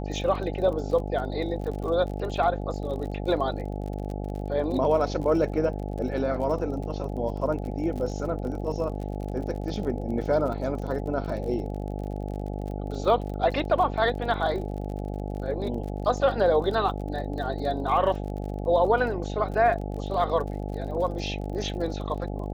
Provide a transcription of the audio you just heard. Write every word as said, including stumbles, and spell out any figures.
تشرح لي كده بالظبط يعني ايه اللي انت بتقوله ده؟ انت مش عارف اصلا هو بيتكلم عن ايه، فاهمني؟ ما هو انا عشان بقول لك كده ال- العبارات اللي انتشرت مؤخرا كتير، بس انا ابتديت اصلا ابتديت اكتشف ان إن فعلا احيانا في حاجات منها حقيقيه. بالظبط، اكيد طبعا في حاجات منها حقيقيه، فاهمني؟ مم. اصلا احنا لو جينا نع- ن- نع- يعني نعرف، هو اولا المصطلح ده مصطلح غربي، يعني هو مش مش من ثقافتنا،